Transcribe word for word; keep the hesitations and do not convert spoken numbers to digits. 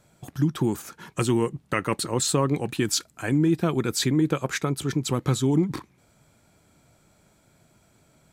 Bluetooth. Also da gab es Aussagen, ob jetzt ein Meter oder zehn Meter Abstand zwischen zwei Personen.